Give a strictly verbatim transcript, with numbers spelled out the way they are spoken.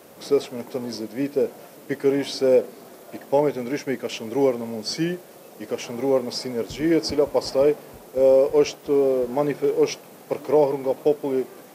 Suksesshme në këto njëzet vite, pikërisht se pikpamjet e ndryshme i ka shndruar në mundësi, i ka shndruar në sinergji, e cila pastaj është, është përkrahur nga populli